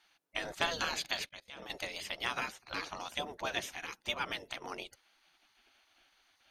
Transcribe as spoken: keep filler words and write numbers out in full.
En celdas especialmente diseñadas, la solución puede ser activamente monitoreada.